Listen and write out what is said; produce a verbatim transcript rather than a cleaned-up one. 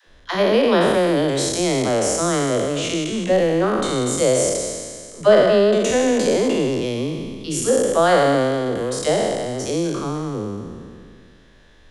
I made my friend understand by a sign that we should do better not to insist, but being determined to end the meeting, he slipped by the man on the doorstep and was in the common room.